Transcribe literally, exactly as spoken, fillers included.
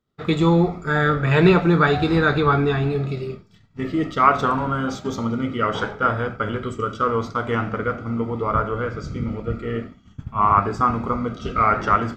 कि जो बहनें अपने भाई के लिए राखी बांधने आएंगी उनके लिए? देखिए, चार चरणों में इसको समझने की आवश्यकता है। पहले तो सुरक्षा व्यवस्था के अंतर्गत हम लोगों द्वारा जो है एसएसपी महोदय के आदेशानुक्रम में चालीस